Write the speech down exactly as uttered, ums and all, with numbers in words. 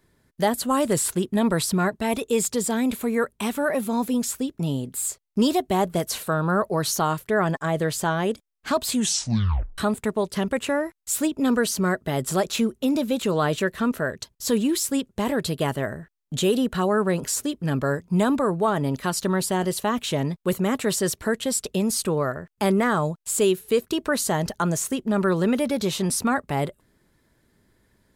That's why the Sleep Number Smart Bed is designed for your ever-evolving sleep needs. Need a bed that's firmer or softer on either side? Helps you sleep. Comfortable temperature? Sleep Number Smart Beds let you individualize your comfort, so you sleep better together. J D Power ranks Sleep Number number one in customer satisfaction with mattresses purchased in-store. And now, save fifty percent on the Sleep Number Limited Edition Smart Bed